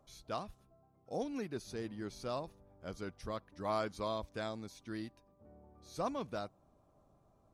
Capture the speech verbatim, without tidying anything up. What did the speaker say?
Stuff? Only to say to yourself as a truck drives off down the street, some of that